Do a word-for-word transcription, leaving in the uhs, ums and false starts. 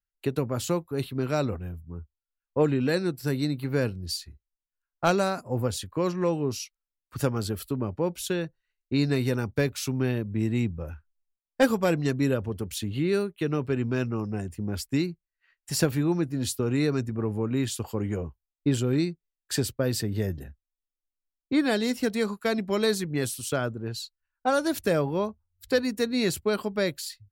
και το Πασόκ έχει μεγάλο ρεύμα. Όλοι λένε ότι θα γίνει κυβέρνηση. Αλλά ο βασικός λόγος που θα μαζευτούμε απόψε είναι για να παίξουμε μπυρίμπα. Έχω πάρει μια μπύρα από το ψυγείο και ενώ περιμένω να ετοιμαστεί, της αφηγούμε την ιστορία με την προβολή στο χωριό. Η ζωή ξεσπάει σε γέλια. Είναι αλήθεια ότι έχω κάνει πολλές ζημιές στους άντρες, αλλά δεν φταίω εγώ, φταίνουν οι ταινίες που έχω παίξει.